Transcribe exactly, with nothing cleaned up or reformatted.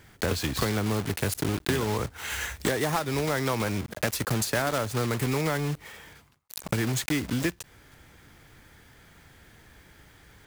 der Præcis. på en eller anden måde bliver kastet ud. Det er jo, øh, jeg, jeg har det nogle gange, når man er til koncerter og sådan noget. Man kan nogle gange, og det er måske lidt